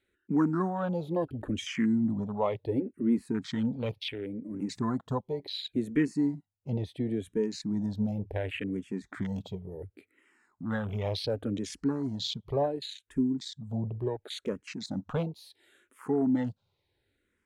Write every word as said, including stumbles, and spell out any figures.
When Lauren is not consumed with writing, researching, lecturing on historic topics, he's busy in his studio space with his main passion, which is creative work, where he has set on display his supplies, tools, woodblocks, sketches and prints for making